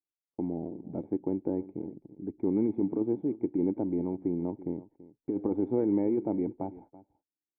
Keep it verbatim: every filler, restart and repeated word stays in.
como darse cuenta de que, de que uno inició un proceso y que tiene también un fin, ¿no? Que, que el proceso del medio también pasa.